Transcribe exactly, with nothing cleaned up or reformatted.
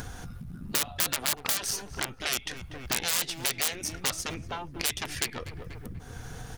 After the vocals complete, the image begins a simple gated figure.